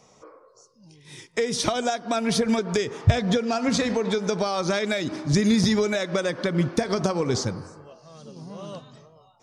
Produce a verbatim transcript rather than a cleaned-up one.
এই ছয় লাখ মানুষের মধ্যে একজন মানুষ এই পর্যন্ত পাওয়া যায় নাই যিনি জীবনে একবার একটা মিথ্যা কথা বলেছেন।